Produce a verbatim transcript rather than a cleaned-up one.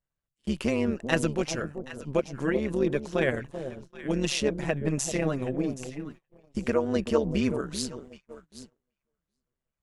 He came as a butcher, but gravely declared, when the ship had been sailing a week, he could only kill beavers.